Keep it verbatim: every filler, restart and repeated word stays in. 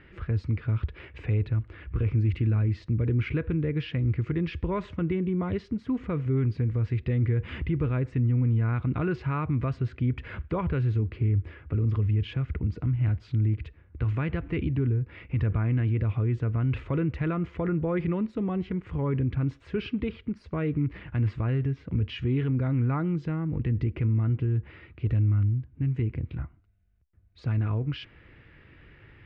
Fressen kracht, Väter brechen sich die Leisten bei dem Schleppen der Geschenke für den Spross, von denen die meisten zu verwöhnt sind, was ich denke, die bereits in jungen Jahren alles haben, was es gibt. Doch das ist okay, weil unsere Wirtschaft uns am Herzen liegt. Doch weit ab der Idylle, hinter beinahe jeder Häuserwand, vollen Tellern, vollen Bäuchen und so manchem Freudentanz zwischen dichten Zweigen eines Waldes und mit schwerem Gang, langsam und in dickem Mantel, geht ein Mann den Weg entlang. Seine Augen